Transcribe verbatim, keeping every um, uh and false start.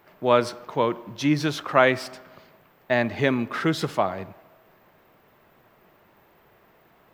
was, quote, Jesus Christ and Him crucified.